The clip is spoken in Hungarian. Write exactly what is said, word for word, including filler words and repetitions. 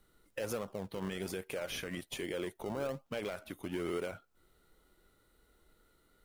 Ezen a ponton még azért kell segítség elég komolyan. Meglátjuk, hogy jövőre